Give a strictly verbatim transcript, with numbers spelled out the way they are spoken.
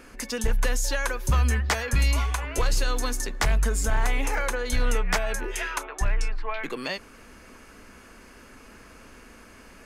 Could you lift that shirt up for me, baby? What's your Instagram? Cause I ain't heard of you, little baby. You can make